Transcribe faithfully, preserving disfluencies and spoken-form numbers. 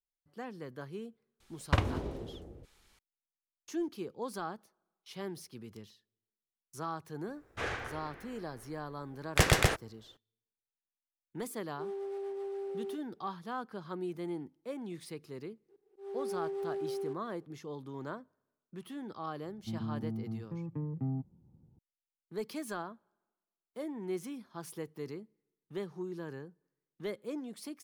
lerle dahi musattaktır. Çünkü o zat şems gibidir. Zatını zatıyla ziyalandırarak gösterir. Mesela bütün ahlak-ı hamidenin en yüksekleri o zatta içtima etmiş olduğuna bütün alem şehadet ediyor. Ve keza en nezih hasletleri ve huyları ve en yüksek